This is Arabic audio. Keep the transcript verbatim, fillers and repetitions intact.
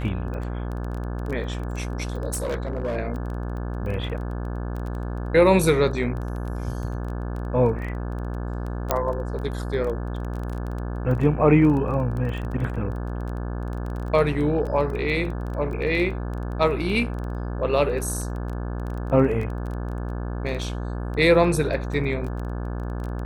ستين للأسف. ماشي مفيش مشكلة. أسألك أنا بقى يا عم. ماشي يا عم. إيه رمز الراديوم؟ أور. اه غلط، أديك اختيارات. راديوم ار يو. اه ماشي اديني اختيارات. ار يو ار اي ار اي ار اي ولا ار اس؟ ار اي. ماشي. ايه رمز الاكتينيوم؟